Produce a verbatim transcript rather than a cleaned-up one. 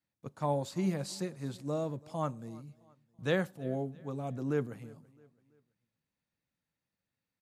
Because he has set his love upon me, therefore will I deliver him.